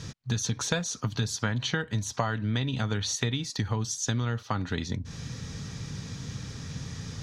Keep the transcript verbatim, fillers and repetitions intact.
The success of this venture inspired many other cities to host similar fundraising.